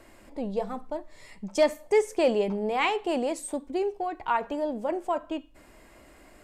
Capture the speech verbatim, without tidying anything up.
तो यहाँ पर जस्टिस के लिए, न्याय के लिए सुप्रीम कोर्ट आर्टिकल एक सौ बयालीस